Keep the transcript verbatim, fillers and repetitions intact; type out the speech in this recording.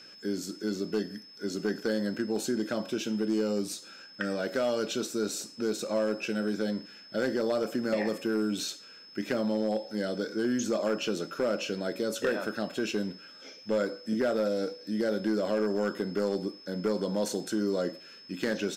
is is a big is a big thing, and people see the competition videos and they're like, oh, it's just this this arch and everything. I think a lot of female yeah. lifters become, you know, they, they use the arch as a crutch, and like that's great yeah. for competition, but you gotta you gotta do the harder work and build and build the muscle too. Like you can't just